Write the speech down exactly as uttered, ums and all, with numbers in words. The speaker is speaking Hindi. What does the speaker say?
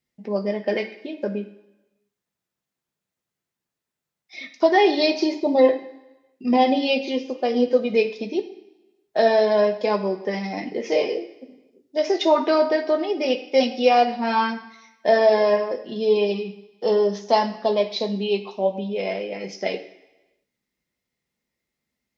वगैरह कलेक्ट किए कभी? पता है ये चीज़ तो मैं मैंने ये चीज़ तो कहीं तो भी देखी थी। अ, क्या बोलते हैं जैसे जैसे छोटे होते तो नहीं देखते हैं कि यार हाँ अ, ये स्टैम्प कलेक्शन भी एक हॉबी है या इस टाइप।